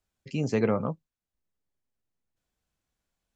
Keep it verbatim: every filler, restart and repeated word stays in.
quince creo, ¿no?